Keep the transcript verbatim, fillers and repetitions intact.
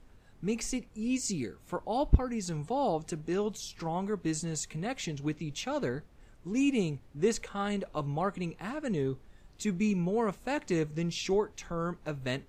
makes it easier for all parties involved to build stronger business connections with each other, leading this kind of marketing avenue to be more effective than short-term event